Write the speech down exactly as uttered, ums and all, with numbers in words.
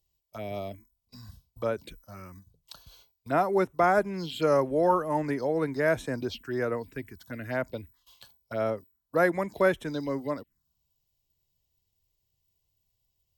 Uh, but um, not with Biden's uh, war on the oil and gas industry. I don't think it's going to happen. Uh, Ray, one question, then we want to.